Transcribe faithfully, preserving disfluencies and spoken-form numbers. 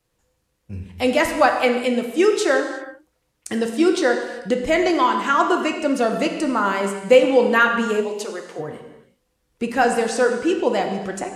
Mm. And guess what? And in the future, in the future, depending on how the victims are victimized, they will not be able to report it because there's certain people that we protect.